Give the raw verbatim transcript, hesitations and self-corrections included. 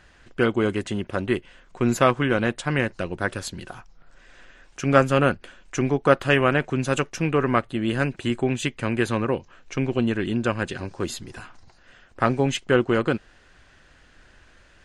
특별구역에 진입한 뒤 군사훈련에 참여했다고 밝혔습니다. 중간선은 중국과 타이완의 군사적 충돌을 막기 위한 비공식 경계선으로 중국은 이를 인정하지 않고 있습니다. 반공식 별구역은